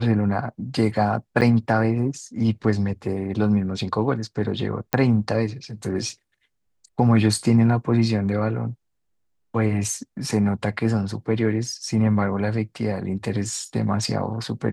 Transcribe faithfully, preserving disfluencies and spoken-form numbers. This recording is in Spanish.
Barcelona llega treinta veces y pues mete los mismos cinco goles, pero llegó treinta veces. Entonces, como ellos tienen la posición de balón, pues se nota que son superiores. Sin embargo, la efectividad del Inter es demasiado superior.